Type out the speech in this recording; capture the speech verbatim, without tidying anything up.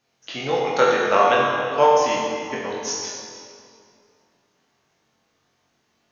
Kino unter dem Namen Roxy genutzt.